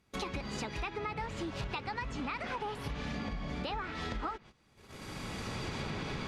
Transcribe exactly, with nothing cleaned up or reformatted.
局食卓魔導士高町長葉です。では本